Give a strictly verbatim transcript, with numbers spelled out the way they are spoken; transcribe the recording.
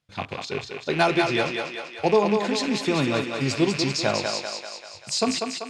composted. Like not a big deal. Although I'm increasingly feeling like these little details, some, some